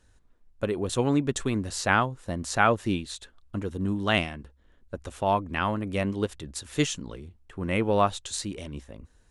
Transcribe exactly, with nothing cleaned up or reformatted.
But it was only between the south and southeast, under the new land, that the fog now and again lifted sufficiently to enable us to see anything.